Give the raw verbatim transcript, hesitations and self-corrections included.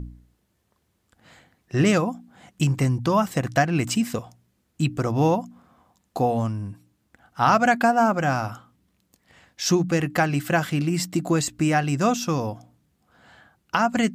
Leo intentó acertar el hechizo y probó con abracadabra, supercalifragilísticoespialidoso. Abre